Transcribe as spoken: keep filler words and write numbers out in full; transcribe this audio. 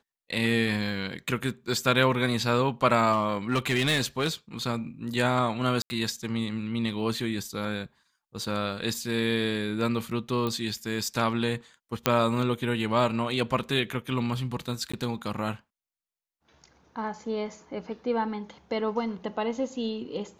eh, creo que estaré organizado para lo que viene después. O sea, ya una vez que ya esté mi, mi negocio y está, o sea, esté dando frutos y esté estable, pues para dónde lo quiero llevar, ¿no? Y aparte, creo que lo más importante es que tengo que ahorrar. Así es, efectivamente. Pero bueno, ¿te parece si este